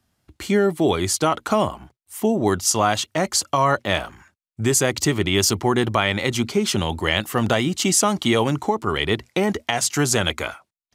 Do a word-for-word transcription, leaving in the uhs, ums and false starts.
peervoice.com forward slash XRM. This activity is supported by an educational grant from Daiichi Sankyo Incorporated and AstraZeneca.